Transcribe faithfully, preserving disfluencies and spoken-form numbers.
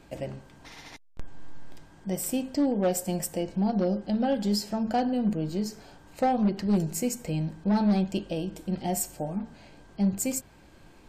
The C two resting state model emerges from cadmium bridges formed between cysteine one ninety-eight in S four and cysteine